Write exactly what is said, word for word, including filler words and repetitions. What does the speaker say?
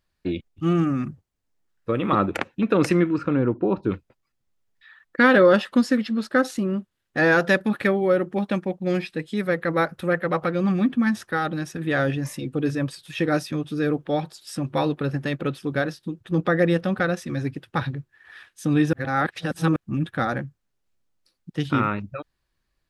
Hum. Tô animado. Então, você me busca no aeroporto? Cara, eu acho que consigo te buscar sim. É, até porque o aeroporto é um pouco longe daqui, vai acabar, tu vai acabar pagando muito mais caro nessa viagem, assim. Por exemplo, se tu chegasse em outros aeroportos de São Paulo para tentar ir para outros lugares, tu, tu não pagaria tão caro assim, mas aqui tu paga. São Luís é muito cara, terrível. Ah, então.